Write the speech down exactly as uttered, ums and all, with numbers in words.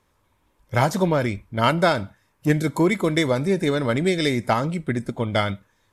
ராஜகுமாரி, நான் தான் என்று கூறிக்கொண்டே வந்தியத்தேவன் மணிமேகலையை தாங்கி பிடித்து கொண்டான்.